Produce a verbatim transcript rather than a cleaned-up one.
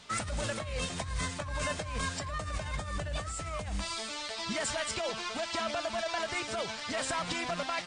Yes, let's go. Work out better with a melody flow. Yes, I'll keep on the mic.